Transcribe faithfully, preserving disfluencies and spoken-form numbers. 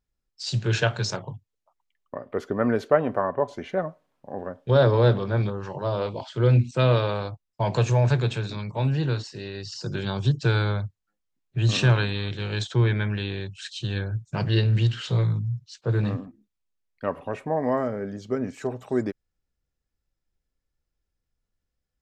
si peu cher que ça, quoi. Ouais, parce que même l'Espagne, par rapport, c'est cher, hein, en vrai. Ouais, ouais, ouais, bah même, euh, genre là, euh, Barcelone, ça, euh, enfin, quand tu vas, en fait, quand tu vas dans une grande ville, c'est, ça devient vite, euh, vite cher, Mhm, les, les restos et même les, tout ce qui est euh, Airbnb, tout ça, euh, c'est pas donné. mhm. Alors, franchement, moi, euh, Lisbonne, j'ai toujours trouvé des